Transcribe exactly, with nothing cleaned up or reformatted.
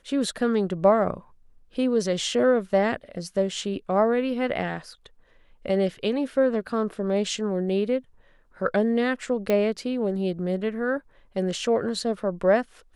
She was coming to borrow. He was as sure of that as though she already had asked, and if any further confirmation were needed, her unnatural gaiety when he admitted her, and the shortness of her breath